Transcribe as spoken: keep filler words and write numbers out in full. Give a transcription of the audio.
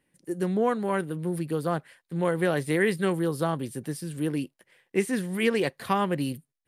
the more and more the movie goes on, the more I realize there is no real zombies, that this is really this is really a comedy